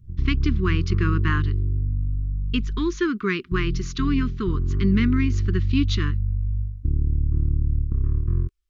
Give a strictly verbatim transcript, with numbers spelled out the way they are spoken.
effective way to go about it. It's also a great way to store your thoughts and memories for the future.